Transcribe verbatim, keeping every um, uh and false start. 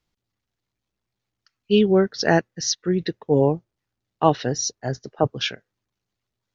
He works at Esprit de Corps office as the publisher.